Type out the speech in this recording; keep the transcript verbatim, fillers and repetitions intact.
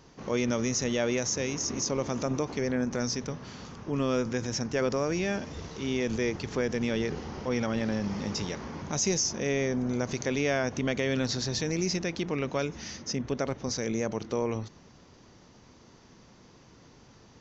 Hoy en audiencia ya había seis y solo faltan dos que vienen en tránsito. Uno desde Santiago todavía y el de que fue detenido ayer, hoy en la mañana en, en Chillán. Así es, eh, la Fiscalía estima que hay una asociación ilícita aquí, por lo cual se imputa responsabilidad por todos los